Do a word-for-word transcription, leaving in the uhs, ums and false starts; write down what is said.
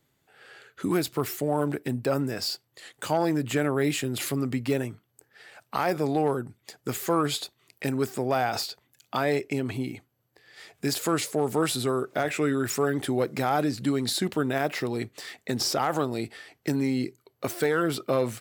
who has performed and done this, calling the generations from the beginning. I, the Lord, the first and with the last, I am he. These first four verses are actually referring to what God is doing supernaturally and sovereignly in the affairs of